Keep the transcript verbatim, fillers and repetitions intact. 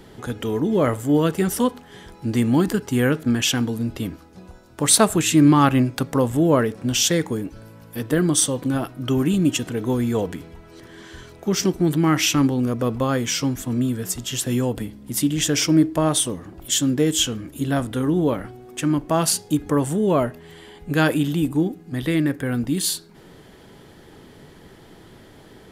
Ke doruar vuajtjen, thot, ndihmoj të tjerët me shembullin tim. Por sa fuqi marrin të provuarit në shekuj e deri më sot nga durimi që tregoi Jobi. Kush nuk mund të marrë shembull nga babai i shumë fëmijëve siç ishte Jobi, i cili ishte shumë i pasur, i shëndetshëm, i lavdëruar, që më pas i provuar nga i ligu me lejen e Perëndis